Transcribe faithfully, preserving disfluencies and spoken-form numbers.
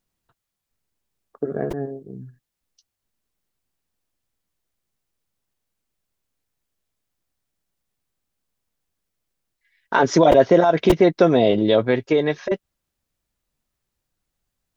Eh, Anzi, guarda, te l'architetto meglio, perché in effetti